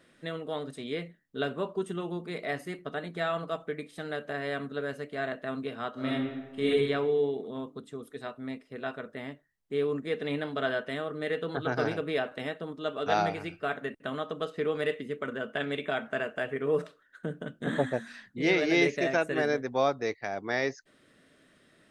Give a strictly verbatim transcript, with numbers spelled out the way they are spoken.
ने उनको अंक चाहिए। लगभग कुछ लोगों के ऐसे पता नहीं क्या उनका प्रिडिक्शन रहता है, या मतलब ऐसा क्या रहता है उनके हाथ में कि, या वो अ, कुछ उसके साथ में खेला करते हैं कि उनके इतने ही नंबर आ जाते हैं, और मेरे तो मतलब कभी कभी आते हैं। तो मतलब अगर मैं किसी हाँ। को काट देता हूँ ना, तो बस फिर वो मेरे पीछे पड़ जाता है, मेरी काटता रहता है फिर वो। ये ये मैंने ये देखा इसके है साथ अक्सर मैंने इसमें। दे- बहुत देखा है। मैं इस